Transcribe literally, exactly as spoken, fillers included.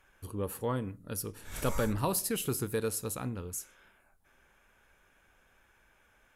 darüber freuen. Also ich glaube, beim Haustierschlüssel wäre das was anderes.